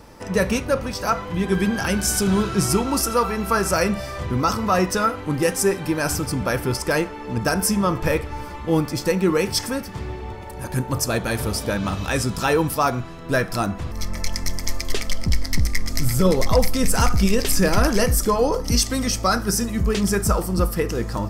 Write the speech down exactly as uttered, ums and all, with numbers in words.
Der Gegner bricht ab, wir gewinnen eins zu null, so muss es auf jeden Fall sein. Wir machen weiter und jetzt äh, gehen wir erstmal zum Buy for Sky, dann ziehen wir ein Pack und ich denke Rage Quit, da könnte man zwei Buy for Sky machen, also drei Umfragen, bleibt dran. So, auf geht's, ab geht's, ja, let's go. Ich bin gespannt, wir sind übrigens jetzt auf unser Fatal Account.